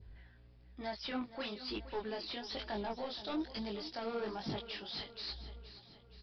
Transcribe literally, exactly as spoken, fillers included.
Nació en Quincy, población cercana a Boston, en el estado de Massachusetts.